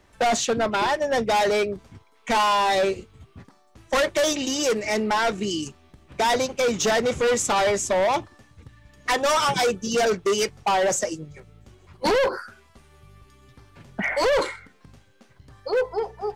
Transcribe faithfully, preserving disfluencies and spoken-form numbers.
question naman na nanggaling kay for kay Lynn and Mavi, galing kay Jennifer Sarso. Ano ang ideal date para sa inyo? Ooh! Ooh! Ooh, ooh, ooh,